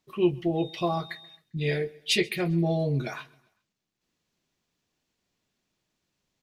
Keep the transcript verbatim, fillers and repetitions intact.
local ballpark near Chickamauga.